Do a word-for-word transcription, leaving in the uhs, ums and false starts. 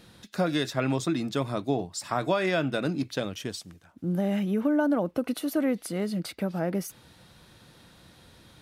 솔직하게 잘못을 인정하고 사과해야 한다는 입장을 취했습니다. 네, 이 혼란을 어떻게 추스릴지 좀 지켜봐야겠습니다.